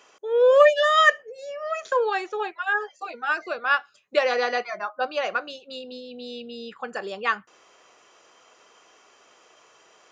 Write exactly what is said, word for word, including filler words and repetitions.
อุ๊ย เลิศ อุ๊ย สวย สวยมาก สวยมาก สวยมาก เดี๋ยว ๆ ๆ ๆ เดี๋ยว ๆ แล้วมีอะไรอีกบ้าง มี มี มี มี มีคนจัดเลี้ยงยัง?